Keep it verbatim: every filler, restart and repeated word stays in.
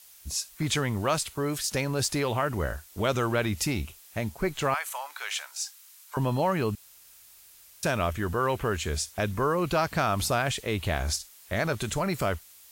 featuring rust-proof stainless steel hardware, weather-ready teak, and quick-dry foam cushions. For Memorial Day, ten percent off your Burrow purchase at burrow dot com slash A cast and up to twenty-five percent